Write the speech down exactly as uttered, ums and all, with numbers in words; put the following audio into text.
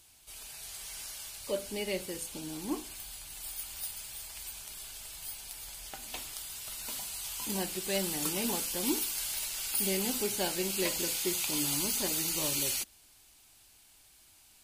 కొత్తిమీర వేసేసుకున్నాము. మగ్గిపోయిందండి మొత్తం. దీన్ని ఇప్పుడు సర్వింగ్ ప్లేట్లోకి తీసుకున్నాము, సర్వింగ్ బౌల్లోకి.